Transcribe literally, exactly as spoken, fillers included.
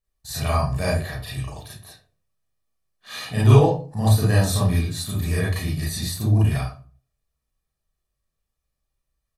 ramverk är tillåtet. Ändå måste den som vill studera krigets historia